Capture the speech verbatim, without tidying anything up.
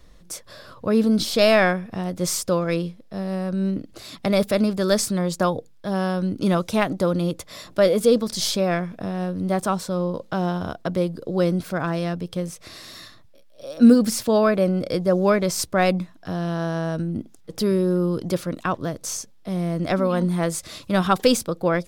or even share uh, this story. Um, and if any of the listeners don't, um, you know, can't donate, but is able to share, um, that's also uh, a big win for Aya, because it moves forward and the word is spread um, through different outlets. And everyone yeah. has, you know, how Facebook works.